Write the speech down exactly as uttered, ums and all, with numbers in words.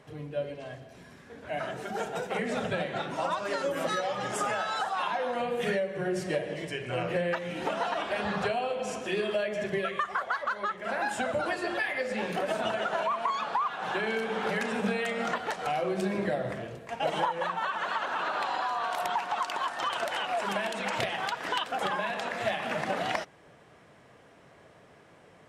between Doug and I. Alright, here's the thing. I wrote the Emperor sketch. You did not. Okay? And Doug still likes to be like, oh, because I'm Super Wizard Magazine. Like, oh, dude, here's the thing. I was in Garfield. Okay? It's a magic cat. It's a magic cat.